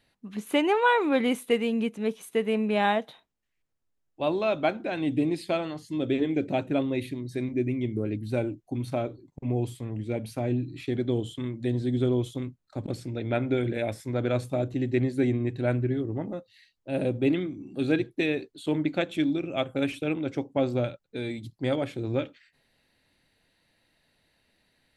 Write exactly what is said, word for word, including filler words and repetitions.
Senin var mı böyle istediğin, gitmek istediğin bir yer? Valla ben de hani deniz falan aslında benim de tatil anlayışım senin dediğin gibi böyle güzel kum, sah- kum olsun, güzel bir sahil şeridi olsun, denize güzel olsun kafasındayım. Ben de öyle aslında biraz tatili denizle nitelendiriyorum ama e, benim özellikle son birkaç yıldır arkadaşlarım da çok fazla e, gitmeye başladılar.